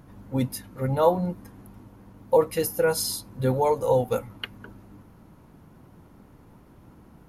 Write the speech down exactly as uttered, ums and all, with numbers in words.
with renowned orchestras the world over.